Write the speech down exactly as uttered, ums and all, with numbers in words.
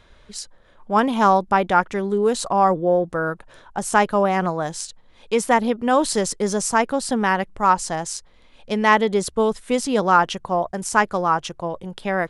One held by Doctor Louis R. Wolberg, a psychoanalyst, is that hypnosis is a psychosomatic process in that it is both physiological and psychological in character.